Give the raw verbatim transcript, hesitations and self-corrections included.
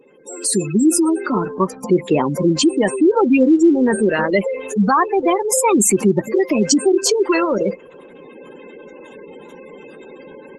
Su viso e corpo, perché ha un principio attivo di origine naturale. Vapederm Sensitive protegge per cinque ore.